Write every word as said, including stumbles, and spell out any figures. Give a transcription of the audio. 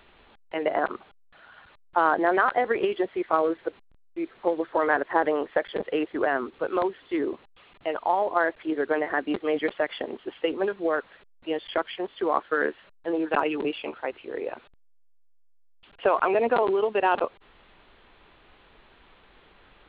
and M. Uh, now, not every agency follows the, the proposal format of having sections A through M, but most do. And all R F Ps are going to have these major sections: the statement of work, the instructions to offers, and the evaluation criteria. So I'm going to go a little bit out of